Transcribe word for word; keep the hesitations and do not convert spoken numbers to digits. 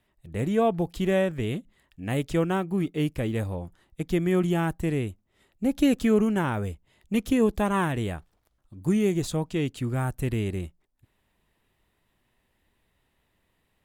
Nderi yombũkire thĩ na ĩkĩona ngui ĩikaire ho, ĩkĩmĩũria atĩrĩ, nĩkĩ kĩũru nawe? Nĩkĩ ũtararĩa? Ngui ĩgĩcokia ĩkiuga atĩrĩrĩ,